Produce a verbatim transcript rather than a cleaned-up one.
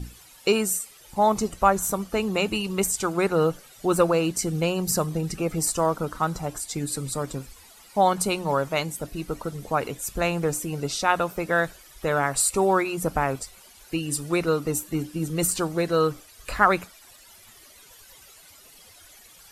is haunted by something. Maybe Mister Riddle was a way to name something to give historical context to some sort of haunting or events that people couldn't quite explain. They're seeing the shadow figure. There are stories about these Riddle, this, these, these Mister Riddle characters